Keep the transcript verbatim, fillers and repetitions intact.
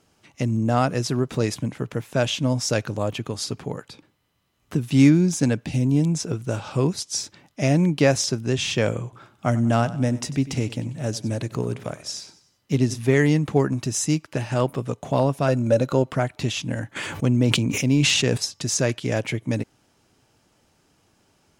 and not as a replacement for professional psychological support. The views and opinions of the hosts and guests of this show are not meant to be taken as medical advice. It is very important to seek the help of a qualified medical practitioner when making any shifts to psychiatric medication.